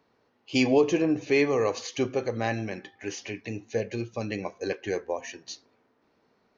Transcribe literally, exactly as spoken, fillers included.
He voted in favor of Stupak Amendment restricting federal funding of elective abortions.